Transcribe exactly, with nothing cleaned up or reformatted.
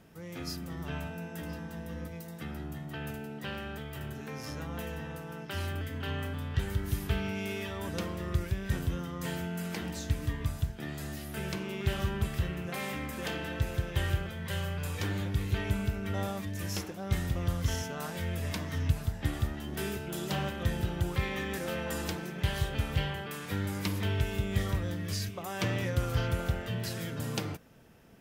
Raise my desire to feel the rhythm, to feel connected, enough to step aside and weep like a widow, to feel inspired to